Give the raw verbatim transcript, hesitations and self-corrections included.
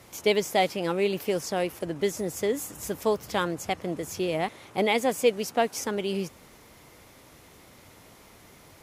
It's devastating. I really feel sorry for the businesses. It's the fourth time it's happened this year. And as I said, we spoke to somebody who's